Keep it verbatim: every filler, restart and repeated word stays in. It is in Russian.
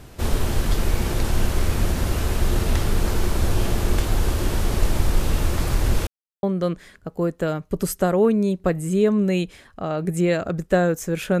Лондон какой-то потусторонний, подземный, где обитают совершенно